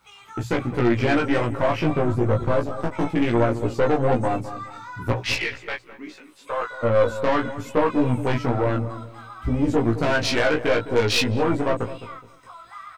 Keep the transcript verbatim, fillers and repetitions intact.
Secretary Janet Yellen cautioned Thursday that prices will continue to rise for several more months, though she expects the recent start, uh, start, startling inflation run to ease over time. She added that uh, she worries about the